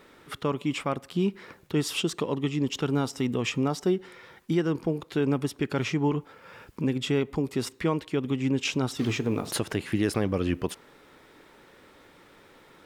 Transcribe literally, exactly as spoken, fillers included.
Wtorki i czwartki to jest wszystko od godziny czternastej do osiemnastej i jeden punkt na wyspie Karsibur, gdzie punkt jest w piątki od godziny trzynastej do siedemnastej. Co w tej chwili jest najbardziej potrzebne?